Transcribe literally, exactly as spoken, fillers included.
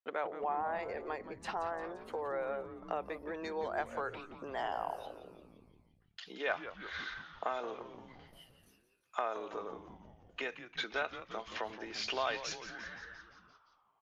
about why it might be time for a, a big renewal effort now. Yeah, I'll, I'll uh, get to that from these slides.